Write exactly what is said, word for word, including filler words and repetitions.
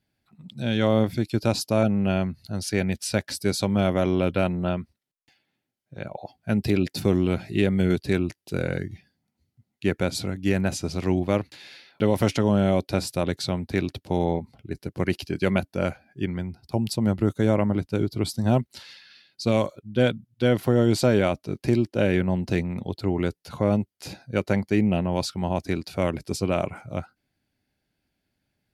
Jag fick ju testa en, en C nittio sextio som är väl den ja, en tiltfull E M U-tilt eh, G P S, G N S S-rover. Det var första gången jag testade liksom tilt på lite på riktigt. Jag mätte in min tomt som jag brukar göra med lite utrustning här. Så det, det får jag ju säga att tilt är ju någonting otroligt skönt. Jag tänkte innan, och vad ska man ha tilt för lite sådär.